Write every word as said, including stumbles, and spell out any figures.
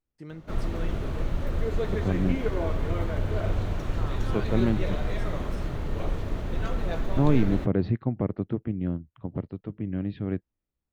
¿Sí me, sí me doy a entender? Totalmente. Totalmente. No, y me parece y comparto tu opinión, comparto tu opinión y sobre